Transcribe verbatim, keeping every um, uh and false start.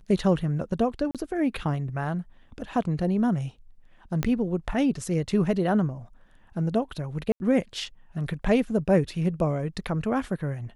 They told him that the doctor was a very kind man, but hadn't any money, and people would pay to see a two-headed animal, and the doctor would get rich and could pay for the boat he had borrowed to come to Africa in.